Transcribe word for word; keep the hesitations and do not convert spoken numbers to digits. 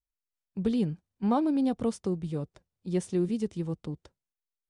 Блин, мама меня просто убьет, если увидит его тут.